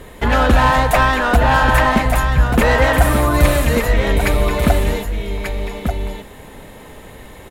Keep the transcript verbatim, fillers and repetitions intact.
I know like, I know like, where them do is the